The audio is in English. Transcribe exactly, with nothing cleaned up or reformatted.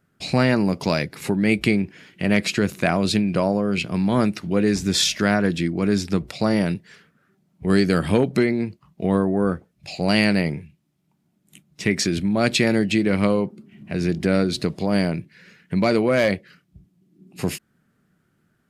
plan look like for making an extra one thousand dollars a month? What is the strategy? What is the plan? We're either hoping or we're planning. It takes as much energy to hope as it does to plan. And by the way, for